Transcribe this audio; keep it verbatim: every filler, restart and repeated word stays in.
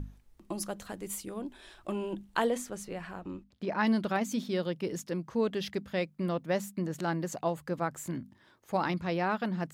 unserer Tradition und alles, was wir haben. Die einunddreißigjährige ist im kurdisch geprägten Nordwesten des Landes aufgewachsen. Vor ein paar Jahren hat